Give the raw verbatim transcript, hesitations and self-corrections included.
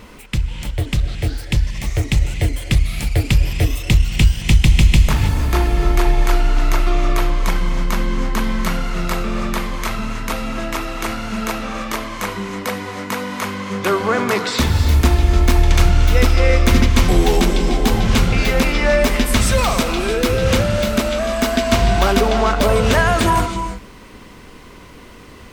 Maluma bailando.